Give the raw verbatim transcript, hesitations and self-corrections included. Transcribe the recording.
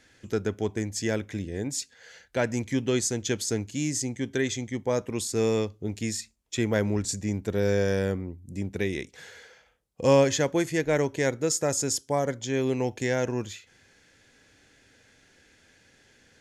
de potențial clienți, ca din Q doi să începi să închizi, în Q trei și în Q patru să închizi cei mai mulți dintre, dintre ei. Uh, și apoi fiecare ocheiar de ăsta se sparge în ocheiaruri